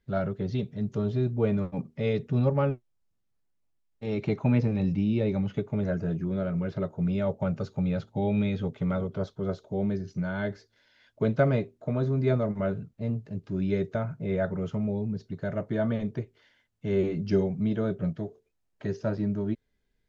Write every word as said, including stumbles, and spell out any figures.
Claro que sí. Entonces, bueno, eh, tú normal, eh, ¿qué comes en el día? Digamos, ¿qué comes al desayuno, al almuerzo, a la comida? ¿O cuántas comidas comes? ¿O qué más otras cosas comes? ¿Snacks? Cuéntame, ¿cómo es un día normal en, en tu dieta? Eh, a grosso modo, me explicas rápidamente. Eh, yo miro de pronto qué está haciendo bien.